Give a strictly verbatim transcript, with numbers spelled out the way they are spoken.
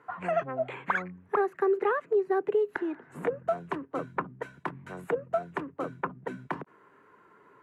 Роскомздрав не запретит. Симпл-тимпл. Симпл-тимпл.